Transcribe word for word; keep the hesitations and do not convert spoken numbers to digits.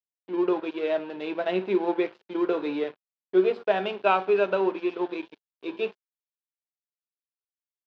Exclude हो गई है, हमने नहीं बनाई थी वो भी एक्सक्लूड हो गई है, क्योंकि स्पैमिंग काफ़ी ज़्यादा हो रही है। लोग एक एक एक